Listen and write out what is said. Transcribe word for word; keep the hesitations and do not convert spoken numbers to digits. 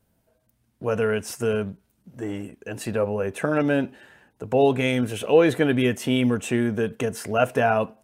whether it's the, the N C double A tournament, the bowl games, there's always going to be a team or two that gets left out